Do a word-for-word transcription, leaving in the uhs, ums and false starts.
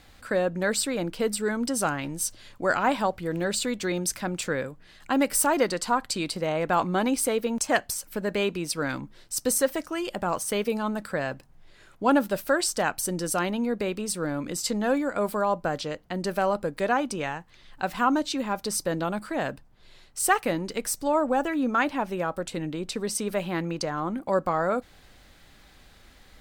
crib, nursery, and kids' room designs, where I help your nursery dreams come true. I'm excited to talk to you today about money-saving tips for the baby's room, specifically about saving on the crib. One of the first steps in designing your baby's room is to know your overall budget and develop a good idea of how much you have to spend on a crib. Second, explore whether you might have the opportunity to receive a hand-me-down or borrow